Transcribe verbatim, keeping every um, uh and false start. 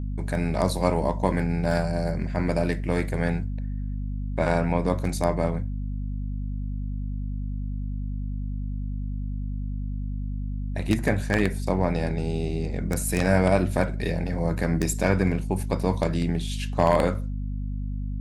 وكان أصغر وأقوى من آه، محمد علي كلاي كمان. فالموضوع كان صعب أوي. أكيد كان خايف طبعا يعني، بس هنا بقى الفرق يعني هو كان بيستخدم الخوف كطاقة، دي مش كعائق.